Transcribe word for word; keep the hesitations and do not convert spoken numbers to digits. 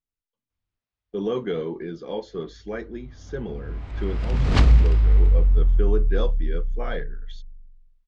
The logo is also slightly similar to an alternate logo of the Philadelphia Flyers.